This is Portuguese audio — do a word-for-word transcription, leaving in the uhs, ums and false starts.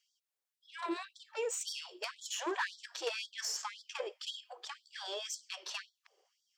Eu nunca conheci, eu juraria que é, eu só aquele que o que eu conheço é que